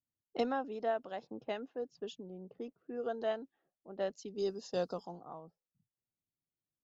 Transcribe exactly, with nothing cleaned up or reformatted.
Immer wieder brechen Kämpfe zwischen den Kriegführenden und der Zivilbevölkerung aus.